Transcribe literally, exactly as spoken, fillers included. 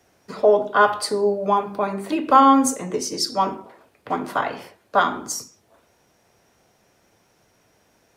hold up to one point three pounds, and this is one point five pounds.